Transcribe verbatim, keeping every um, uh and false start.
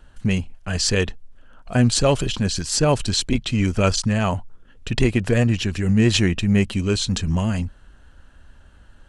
me, I said. I am selfishness itself to speak to you thus now, to take advantage of your misery to make you listen to mine.